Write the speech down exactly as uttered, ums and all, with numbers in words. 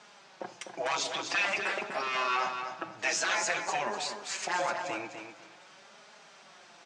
was to take uh, designs and colors, formatting,